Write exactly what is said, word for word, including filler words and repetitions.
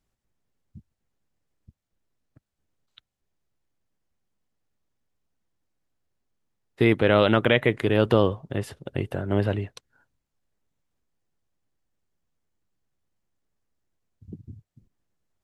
Sí, pero no crees que creó todo. Eso, ahí está, no me salía.